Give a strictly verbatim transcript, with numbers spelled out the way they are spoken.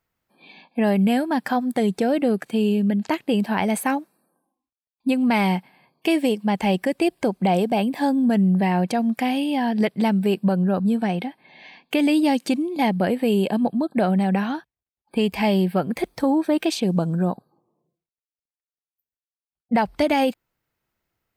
Rồi nếu mà không từ chối được thì mình tắt điện thoại là xong. Nhưng mà cái việc mà thầy cứ tiếp tục đẩy bản thân mình vào trong cái uh, lịch làm việc bận rộn như vậy đó, cái lý do chính là bởi vì ở một mức độ nào đó thì thầy vẫn thích thú với cái sự bận rộn. Đọc tới đây,